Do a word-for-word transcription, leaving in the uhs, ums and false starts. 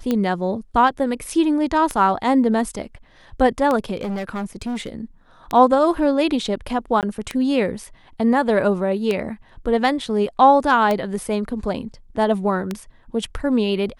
The Neville thought them exceedingly docile and domestic, but delicate in their constitution. Although her ladyship kept one for two years, another over a year, but eventually all died of the same complaint, that of worms, which permeated